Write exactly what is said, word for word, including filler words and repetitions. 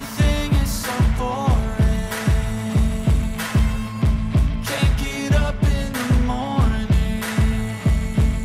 Everything is so boring. Can't get up in the morning.